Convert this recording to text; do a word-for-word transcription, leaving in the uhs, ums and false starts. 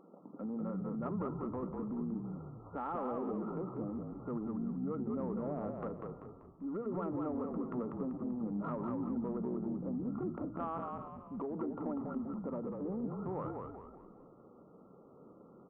I mean, the, the number's supposed to be solid and efficient, so we, we already know that, but you really want to know what people are thinking and how reasonable it is, and you can pick off golden points that are the same source